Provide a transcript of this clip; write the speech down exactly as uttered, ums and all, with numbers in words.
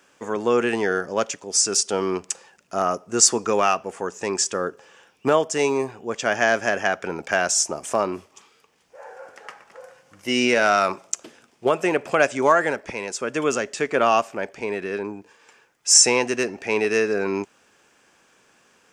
overloaded in your electrical system, uh, this will go out before things start melting, which I have had happen in the past. It's not fun. The uh, one thing to point out, if you are going to paint it, so what I did was I took it off and I painted it and sanded it and painted it, and